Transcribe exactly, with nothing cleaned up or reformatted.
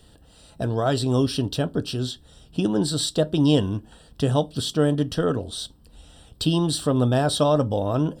And rising ocean temperatures, humans are stepping in to help the stranded turtles. Teams from the Mass Audubon